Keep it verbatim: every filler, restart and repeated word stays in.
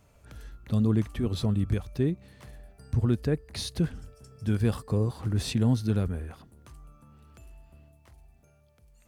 Dans nos lectures en liberté, pour le texte de Vercors, Le silence de la mer.